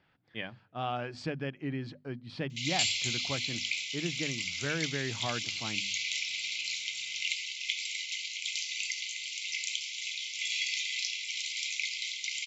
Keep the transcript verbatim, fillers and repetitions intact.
yeah, uh, said that it is uh, said yes to the question. It is getting very, very hard to find.